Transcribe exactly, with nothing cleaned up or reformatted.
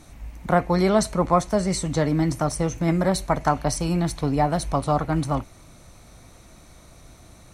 Recollir les propostes i suggeriments dels seus membres per tal que siguin estudiades pels òrgans del